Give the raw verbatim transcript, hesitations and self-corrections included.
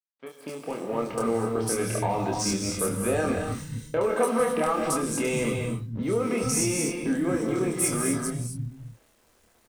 fifteen point one turnover percentage on the season for them. And when it comes right down to this game, U M B C or U N C Greece